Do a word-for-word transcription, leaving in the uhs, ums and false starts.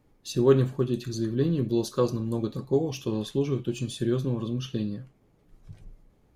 Сегодня в ходе этих заявлений было сказано много такого, что заслуживает очень серьезного размышления.